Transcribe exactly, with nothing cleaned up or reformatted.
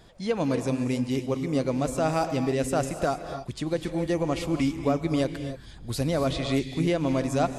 yiyamamariza mu murenge wa Rwimiyaga mu masaha ya mbere ya saa sita ku kibuga cy'urwunge rw'amashuri rwa Rwimiyaga gusa ntiyabashije kuhiyamamariza